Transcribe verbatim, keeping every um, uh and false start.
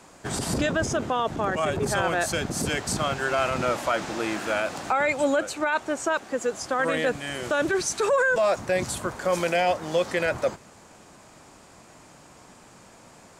Give us a ballpark but if you have it. Someone said six hundred. I don't know if I believe that. All right, well, let's wrap this up because it's starting to new. thunderstorm. Thanks for coming out and looking at the